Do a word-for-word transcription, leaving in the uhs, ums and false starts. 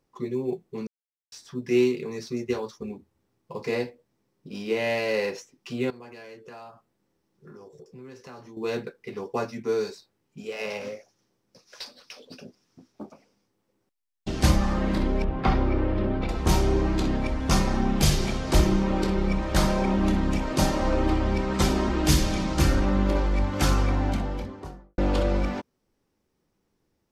que nous, on est soudés, on est solidaires entre nous. Ok? Yes! Guillaume Margareta, le nouvelle star du web et le roi du buzz. Yeah!